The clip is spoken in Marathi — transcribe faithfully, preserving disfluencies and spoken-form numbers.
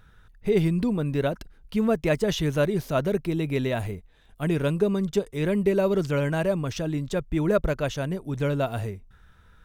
हे हिंदू मंदिरात किंवा त्याच्या शेजारी सादर केले गेले आहे आणि रंगमंच एरंडेलावर जळणाऱ्या मशालींच्या पिवळ्या प्रकाशाने उजळला आहे.